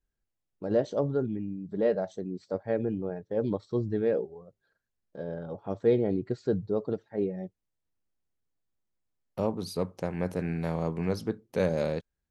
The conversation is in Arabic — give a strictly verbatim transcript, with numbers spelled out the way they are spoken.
ملهاش افضل من بلاد عشان يستوحيها منه، يعني فاهم، مصاص دماء و... آه، وحرفيا يعني قصه دراكولا في الحقيقه يعني. اه بالظبط. عامة وبمناسبة